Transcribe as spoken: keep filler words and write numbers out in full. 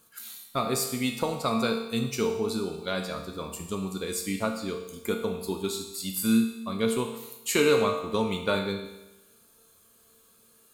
那 S P P 通常在 Angel 或是我们刚才讲这种群众募资的 S P P， 它只有一个动作，就是集资啊，应该说确认完股东名单跟